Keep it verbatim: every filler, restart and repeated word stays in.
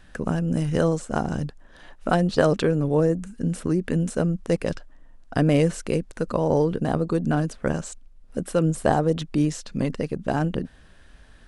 climb the hillside, find shelter in the woods, and sleep in some thicket. I may escape the cold and have a good night's rest, but some savage beast may take advantage.